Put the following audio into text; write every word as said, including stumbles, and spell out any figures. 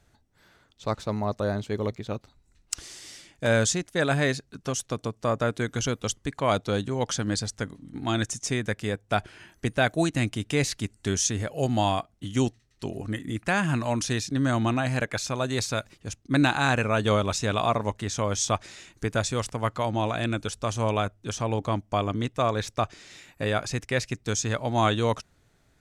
Saksan maata ja ensi viikolla kisat. Sitten vielä hei, tosta, tota, täytyy kysyä tuosta pika-aitojen juoksemisesta. Mainitsit siitäkin, että pitää kuitenkin keskittyä siihen omaan juttuun. Ni, niin tämähän on siis nimenomaan näin herkässä lajissa, jos mennään äärirajoilla siellä arvokisoissa, pitäisi juosta vaikka omalla ennätystasolla, että jos haluaa kamppailla mitalista ja sitten keskittyä siihen omaan juoksuun.